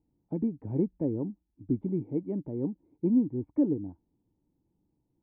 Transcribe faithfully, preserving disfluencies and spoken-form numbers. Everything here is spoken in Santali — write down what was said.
ᱟᱹᱰᱤ ᱜᱷᱟᱹᱲᱤᱡ ᱛᱟᱭᱚᱢ ᱵᱤᱡᱽᱞᱤ ᱦᱮᱡ ᱮᱱ ᱛᱟᱭᱚᱢ ᱤᱧᱤᱧ ᱨᱟᱹᱥᱠᱟᱹ ᱞᱮᱱᱟ ᱾